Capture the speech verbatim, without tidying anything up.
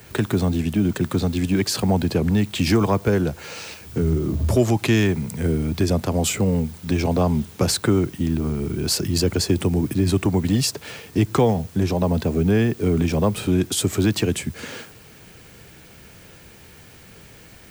Quelques individus, de quelques individus extrêmement déterminés qui, je le rappelle, euh, provoquaient euh, des interventions des gendarmes parce qu'ils euh, ils agressaient les automobilistes. Et quand les gendarmes intervenaient, euh, les gendarmes se, se faisaient tirer dessus.